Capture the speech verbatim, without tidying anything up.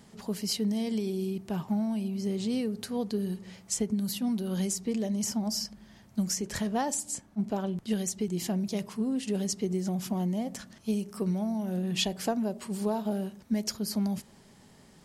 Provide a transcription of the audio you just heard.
professionnels et parents et usagers autour de cette notion de respect de la naissance. Donc c'est très vaste. On parle du respect des femmes qui accouchent, du respect des enfants à naître et comment euh, chaque femme va pouvoir euh, mettre son enfant